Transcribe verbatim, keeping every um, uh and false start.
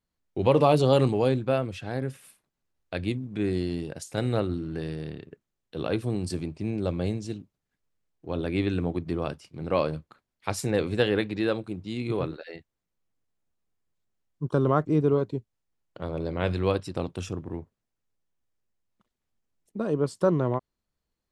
وبرضه عايز اغير الموبايل بقى، مش عارف اجيب آه، استنى ال- آه، الايفون سبعتاشر لما ينزل، ولا اجيب اللي موجود دلوقتي؟ من رأيك حاسس ان هيبقى في تغييرات جديدة ممكن تيجي ولا ايه؟ انت اللي معاك ايه دلوقتي؟ انا اللي معايا دلوقتي تلتاشر برو. لا يبقى استنى يا معلم.